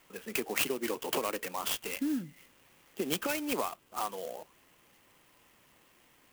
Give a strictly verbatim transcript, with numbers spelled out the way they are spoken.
ですね、結構広々と取られてまして、うん、でにかいにはあの